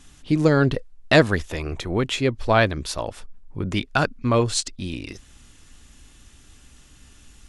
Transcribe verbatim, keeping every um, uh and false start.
He learned everything to which he applied himself with the utmost ease.